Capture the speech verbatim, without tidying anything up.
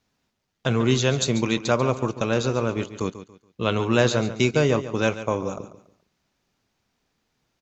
En origen simbolitzava la fortalesa de la virtut, la noblesa antiga i el poder feudal.